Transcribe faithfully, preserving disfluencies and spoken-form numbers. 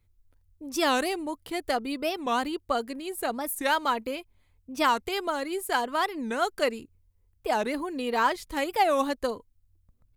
જ્યારે મુખ્ય તબીબે મારી પગની સમસ્યા માટે જાતે મારી સારવાર ન કરી ત્યારે હું નિરાશ થઈ ગયો હતો.